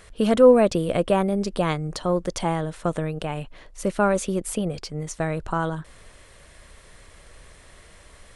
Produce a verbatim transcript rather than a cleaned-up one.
He had already again and again told the tale of Fotheringay, so far as he had seen it in this very parlour.